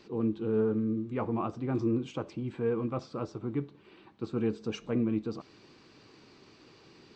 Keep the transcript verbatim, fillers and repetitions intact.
und ähm, wie auch immer, also die ganzen Stative und was es alles dafür gibt, das würde jetzt das sprengen, wenn ich das